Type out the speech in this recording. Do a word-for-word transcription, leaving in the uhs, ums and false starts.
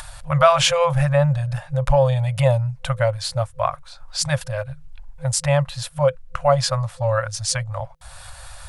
When Balashov had ended, Napoleon again took out his snuff box, sniffed at it, and stamped his foot twice on the floor as a signal.